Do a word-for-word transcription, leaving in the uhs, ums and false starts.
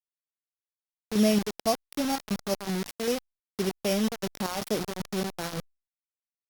Dumengia proxima entochen il mustér si descenda la casa igl Entuorn Bain.